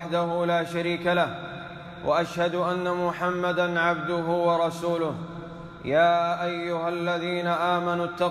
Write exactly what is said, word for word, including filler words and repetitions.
وحده لا شريك له، وأشهد أن محمدًا عبده ورسوله. يا أيها الذين آمنوا اتقوا